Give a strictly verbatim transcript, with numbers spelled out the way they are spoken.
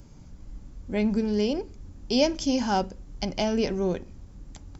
Rangoon Lane A M K Hub and Elliot Road